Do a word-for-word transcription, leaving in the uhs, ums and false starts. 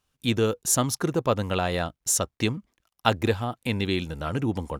ഇത് സംസ്കൃത പദങ്ങളായ സത്യം, അഗ്രഹ എന്നിവയിൽ നിന്നാണ് രൂപം കൊണ്ടത്.